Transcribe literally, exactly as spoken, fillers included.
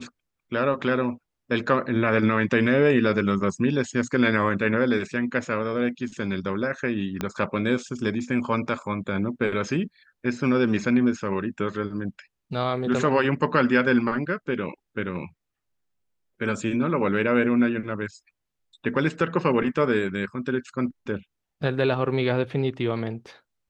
Claro, claro. El, co- la del noventa y nueve y la de los dos mil, es es que en el noventa y nueve le decían Cazador X en el doblaje y los japoneses le dicen Honta Honta, ¿no? Pero sí, es uno de mis animes favoritos realmente. No, a mí Incluso también. voy un poco al día del manga, pero, pero, pero sí, ¿no? Lo volveré a ver una y una vez. ¿De cuál es tu arco favorito de, de Hunter x Hunter? El de las hormigas, definitivamente.